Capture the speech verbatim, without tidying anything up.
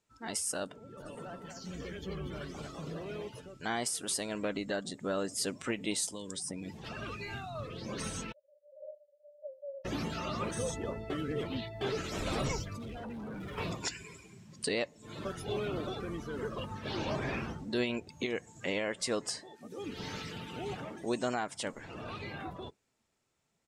Nice sub. Nice Rasengan, but he dodged it well. It's a pretty slow Rasengan. So yep. Doing air, air tilt. We don't have chopper.